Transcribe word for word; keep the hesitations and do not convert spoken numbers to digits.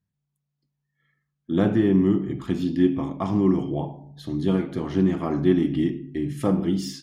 L'A D M E est présidé par Arnaud Leroy, son directeur général délégué est Fabrice